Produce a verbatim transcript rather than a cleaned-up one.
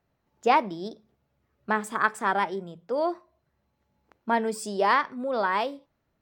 Jadi masa aksara ini tuh manusia mulai